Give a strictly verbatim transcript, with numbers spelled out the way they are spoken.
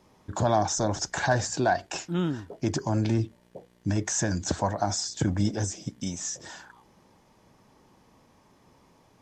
we call ourselves Christ-like, mm. it only makes sense for us to be as he is.